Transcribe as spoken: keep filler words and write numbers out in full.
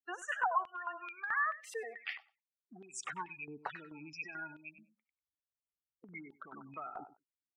So romantic. Miss Green Clothes, darling. You come back.